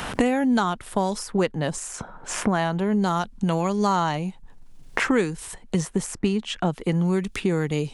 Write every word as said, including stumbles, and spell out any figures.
Bear not false witness, slander not nor lie. Truth is the speech of inward purity.